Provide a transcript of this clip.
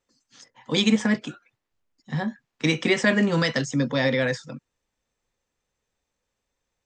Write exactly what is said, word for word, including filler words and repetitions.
Oye, quería saber qué. Ajá. Quería, quería saber de New Metal, si me puede agregar eso también.